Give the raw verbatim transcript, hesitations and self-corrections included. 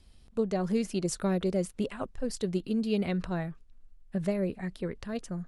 Dalhousie described it as the outpost of the Indian Empire, a very accurate title.